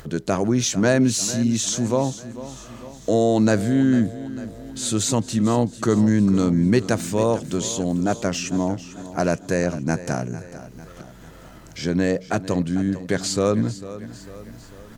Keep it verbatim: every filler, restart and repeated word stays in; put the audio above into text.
de Tarwish, même si souvent on a vu ce sentiment comme une métaphore de son attachement à la terre natale. Je n'ai attendu personne